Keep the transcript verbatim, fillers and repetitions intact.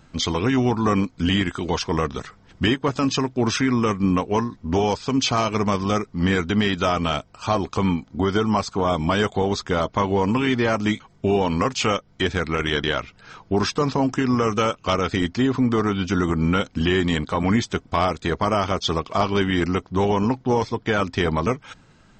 vatançılığı yoğurulan liriki goşgalardır. Beýik vatançylyk uruşy ýyllarynda ol dostum çağırmadylar merdi meýdana, halkym, Gözel Moskwa, Mayakovska, pagonlyk ideýarly onlarça eterler ýerýär. Uruşdan soňky ýyllarda Gara Seyitliýewiň döredijligini Lenin, Kommunistik partiýa, parahatçylyk, agly birlik, dogonlyk dostluk ýaly temalar